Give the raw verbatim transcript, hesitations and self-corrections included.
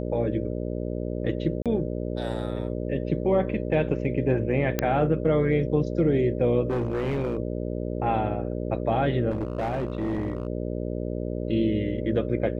código. É tipo ah. é tipo o arquiteto assim que desenha a casa para alguém construir. Então eu desenho a, a página do site e, e do aplicativo